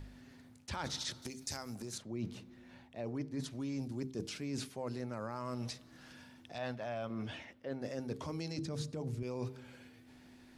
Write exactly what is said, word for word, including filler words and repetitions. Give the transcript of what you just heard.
touched big time this week uh, with this wind, with the trees falling around. And um, in, in the community of Stokeville,